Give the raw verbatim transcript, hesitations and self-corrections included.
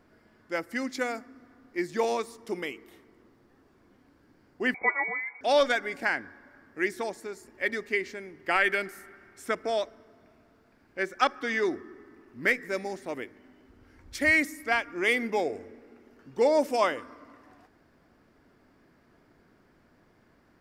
The future is yours to make. We've put all that we can, resources, education, guidance, support. It's up to you. Make the most of it. Chase that rainbow. Go for it.